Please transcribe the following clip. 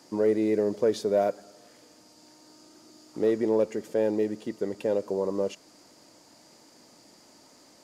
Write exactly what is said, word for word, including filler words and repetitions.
radiator in place of that. Maybe an electric fan, maybe keep the mechanical one, I'm not sure.